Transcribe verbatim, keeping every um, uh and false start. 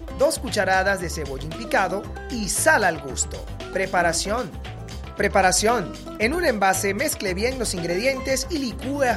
dos cucharadas de cebollín picado y sal al gusto. Preparación. Preparación. En un envase mezcle bien los ingredientes y licúe